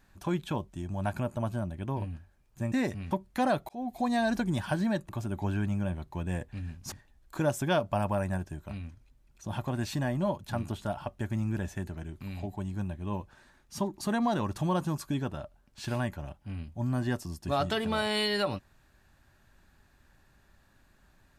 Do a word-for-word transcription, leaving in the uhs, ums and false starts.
戸井町っていうもう亡くなった町なんだけど、うん、で、うん、そっから高校に上がるときに初めて高校生でごじゅうにんぐらいの学校で、うん、クラスがバラバラになるというか、うん、その函館市内のちゃんとしたはっぴゃくにんぐらい生徒がいる高校に行くんだけど、うん、そ, それまで俺友達の作り方知らないから、うん、同じやつずっと一緒に、まあ、当たり前だもん。